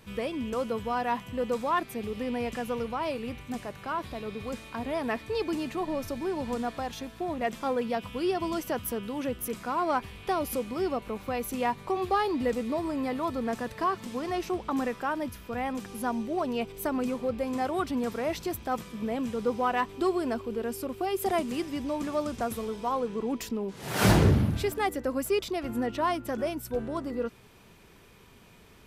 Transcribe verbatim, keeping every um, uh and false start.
День льодовара. Льодовар – це людина, яка заливає лід на катках та льодових аренах. Ніби нічого особливого на перший погляд. Але, як виявилося, це дуже цікава та особлива професія. Комбайн для відновлення льоду на катках винайшов американець Френк Замбоні. Саме його день народження врешті став Днем льодовара. До винаходу ресурфейсера лід відновлювали та заливали вручну. шістнадцятого січня відзначається День свободи від